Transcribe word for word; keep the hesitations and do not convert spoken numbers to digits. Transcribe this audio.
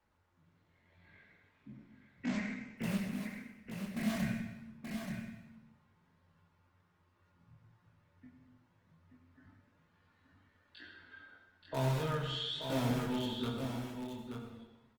Others are